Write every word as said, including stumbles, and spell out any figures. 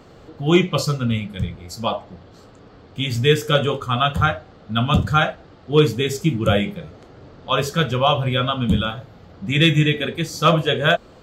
कोई पसंद नहीं करेगी इस बात को कि इस देश का जो खाना खाए, नमक खाए, वो इस देश की बुराई करे। और इसका जवाब हरियाणा में मिला है। धीरे धीरे करके सब जगह